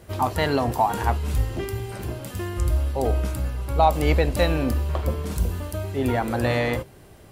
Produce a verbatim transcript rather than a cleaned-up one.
เอาเส้นลงก่อนนะครับโอ้รอบนี้เป็นเส้นสี่เหลี่ยมมาเลย